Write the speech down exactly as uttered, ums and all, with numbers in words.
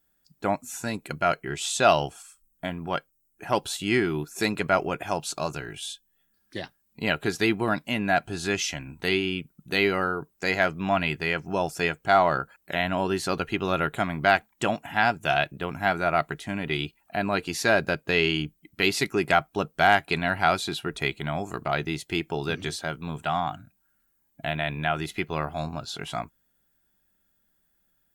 don't think about yourself and what helps you, think about what helps others. Yeah. You know, because they weren't in that position. They they are they have money, they have wealth, they have power, and all these other people that are coming back don't have that, don't have that opportunity. And like you said, that they basically got blipped back and their houses were taken over by these people that mm-hmm. just have moved on. And then now these people are homeless or something.